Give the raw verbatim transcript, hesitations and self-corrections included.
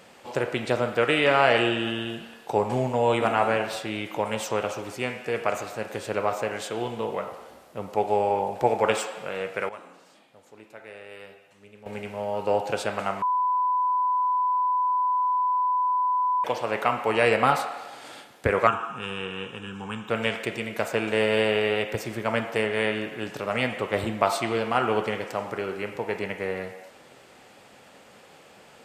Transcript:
Tres pinchazos en teoría, él con uno iban a ver si con eso era suficiente, parece ser que se le va a hacer el segundo, bueno, un poco, un poco por eso, eh, pero bueno, es un futbolista que mínimo, mínimo dos, tres semanas más. Cosas de campo ya y demás, pero claro, eh, en el momento en el que tienen que hacerle específicamente el, el tratamiento, que es invasivo y demás, luego tiene que estar un periodo de tiempo que tiene que